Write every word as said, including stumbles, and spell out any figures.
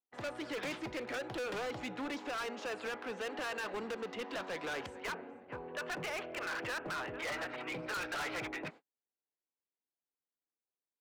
Was ich hier rezitieren könnte, höre ich, wie du dich für einen scheiß Representer einer Runde mit Hitler vergleichst. Ja, das habt ihr echt gemacht, hört mal. Wie einer sich nicht Österreicher gibt.